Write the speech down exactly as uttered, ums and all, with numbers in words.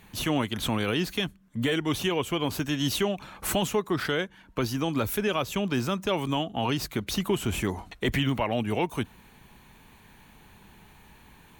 Et quels sont les risques ? Gaël Bossier reçoit dans cette édition François Cochet, président de la Fédération des intervenants en risques psychosociaux. Et puis nous parlons du recrutement.